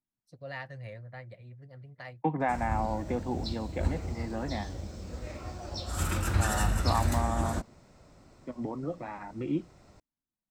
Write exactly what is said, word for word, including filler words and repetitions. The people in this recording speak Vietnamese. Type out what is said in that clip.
Sô cô la thương hiệu người ta dạy tiếng Anh tiếng Tây. Quốc gia nào tiêu thụ nhiều kẹo nhất trên thế giới nè? Ờ, cho ông ờ, cho ông bốn nước là Mỹ,